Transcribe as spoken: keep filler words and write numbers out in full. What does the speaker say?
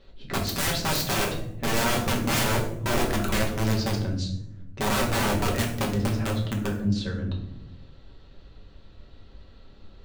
He could scarcely start, and now but now all could call for his assistance. The old fellow acted as his housekeeper and servant.